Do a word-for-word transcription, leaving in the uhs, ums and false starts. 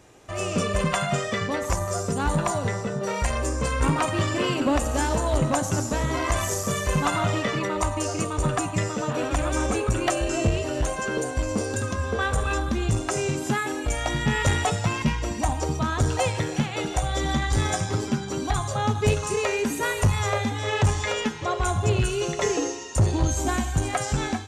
Bos Gaul, Mama Fikri, Bos Gaul, Bos Tebas, Mama Fikri, Mama Fikri, Mama Fikri, Mama Fikri, Mama Fikri, Mama Fikri sayang, wong paling enak, Mama Fikri sayang, Mama Fikri ku sayang.